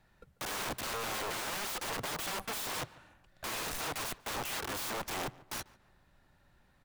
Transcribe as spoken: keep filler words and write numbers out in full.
The release at the box office, and I think its budget is so deep.